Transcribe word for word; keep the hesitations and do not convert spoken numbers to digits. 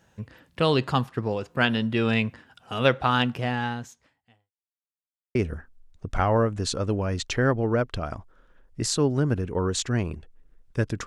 Totally comfortable with Brendan doing another podcast. Later, the power of this otherwise terrible reptile is so limited or restrained that the